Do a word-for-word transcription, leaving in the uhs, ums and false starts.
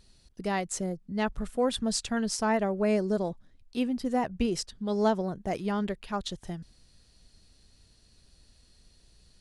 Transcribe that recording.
The guide said, "Now perforce must turn aside our way a little, even to that beast, malevolent, that yonder coucheth him."